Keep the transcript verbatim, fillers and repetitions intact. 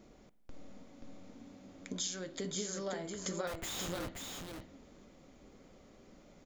джой ты дизлайк ты вообще